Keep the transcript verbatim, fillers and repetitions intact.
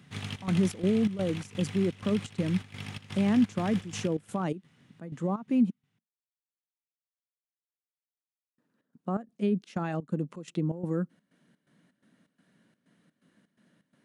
on his old legs as we approached him and tried to show fight by dropping him. But a child could have pushed him over.